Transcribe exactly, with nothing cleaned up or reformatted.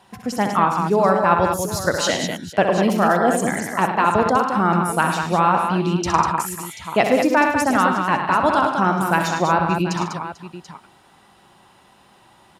percent off your Babbel subscription, but only for our listeners at babbel.com slash raw beauty talks. Get fifty-five percent off at babbel.com slash raw beauty talk.